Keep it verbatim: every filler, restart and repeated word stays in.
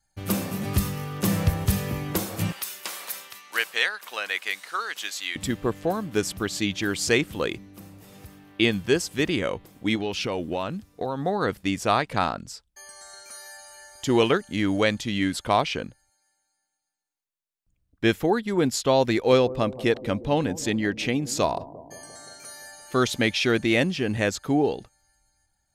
Repair Clinic encourages you to perform this procedure safely. In this video, we will show one or more of these icons to alert you when to use caution. Before you install the oil pump kit components in your chainsaw, first make sure the engine has cooled.